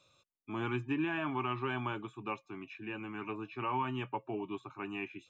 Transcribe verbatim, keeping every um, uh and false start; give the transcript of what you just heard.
Мы разделяем выражаемое государствами-членами разочарование по поводу сохраняющейся